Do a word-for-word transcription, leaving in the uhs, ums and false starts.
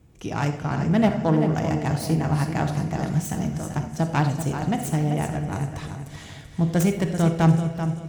aikaa, niin mene polulle ja käy siinä vähän käyskentelemässä, niin tuota, sä pääset siitä metsään ja järven rantaan. Mutta sitten tuota,